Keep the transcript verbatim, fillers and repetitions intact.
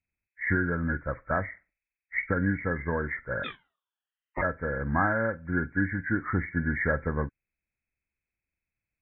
Северный Кавказ, станица Зойская. пятое мая две тысячи шестидесятого года.